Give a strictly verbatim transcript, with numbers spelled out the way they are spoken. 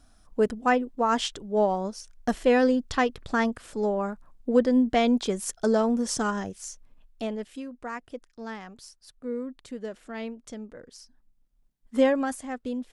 with whitewashed walls, a fairly tight plank floor, wooden benches along the sides, and a few bracket lamps screwed to the frame timbers. There must have been